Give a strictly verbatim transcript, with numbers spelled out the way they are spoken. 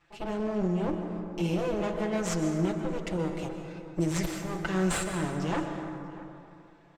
kiramu nnyo era endagala zonna ku bitooke ne zifuuka nsanja